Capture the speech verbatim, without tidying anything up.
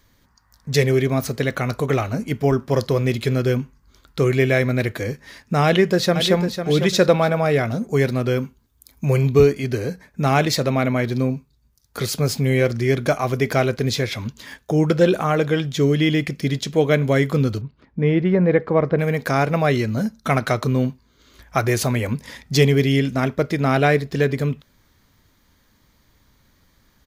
ജനുവരി മാസത്തിലെ കണക്കുകളാണ് ഇപ്പോൾ പുറത്തു വന്നിരിക്കുന്നത്. തൊഴിലില്ലായ്മ നിരക്ക് നാല് ദശാംശം ഒരു ശതമാനമായാണ് ഉയർന്നത്. മുൻപ് ഇത് നാല് ശതമാനമായിരുന്നു. ക്രിസ്മസ് ന്യൂ ഇയർ ദീർഘ അവധിക്കാലത്തിന് ശേഷം കൂടുതൽ ആളുകൾ ജോലിയിലേക്ക് തിരിച്ചു പോകാൻ വൈകുന്നതും നേരിയ നിരക്ക് വർധനവിന് കാരണമായി എന്ന് കണക്കാക്കുന്നു. അതേസമയം ജനുവരിയിൽ നാൽപ്പത്തി നാലായിരത്തിലധികം